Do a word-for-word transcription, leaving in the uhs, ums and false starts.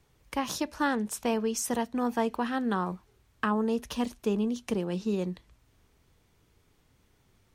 Gall y plant ddewis yr adnoddau gwahanol, a wneud cerdyn unigryw eu hun.